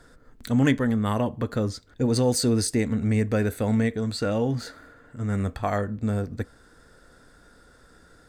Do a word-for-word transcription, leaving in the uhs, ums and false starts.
I'm only bringing that up because it was also the statement made by the filmmaker themselves, and then the part, the, the